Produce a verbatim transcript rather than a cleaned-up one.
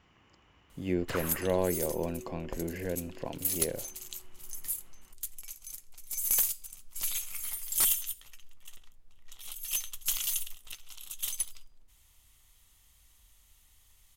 You can draw your own conclusion from here.